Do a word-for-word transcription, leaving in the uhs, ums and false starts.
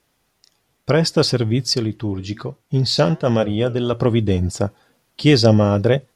Presta servizio liturgico in Santa Maria della Provvidenza, chiesa madre